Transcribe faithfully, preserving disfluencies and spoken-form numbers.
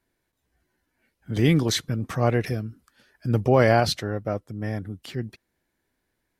The Englishman prodded him, and the boy asked her about the man who cured people.